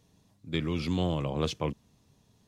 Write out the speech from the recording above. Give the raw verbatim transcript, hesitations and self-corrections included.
des logements, alors là je parle